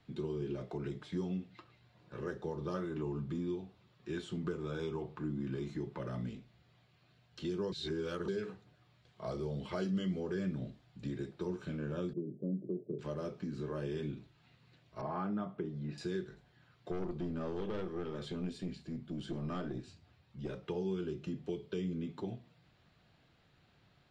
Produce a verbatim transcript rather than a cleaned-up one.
dentro de la colección Recordar el Olvido es un verdadero privilegio para mí. Quiero agradecer a don Jaime Moreno, director general del Centro Sefarat Israel, a Ana Pellicer, coordinadora de Relaciones Institucionales, y a todo el equipo técnico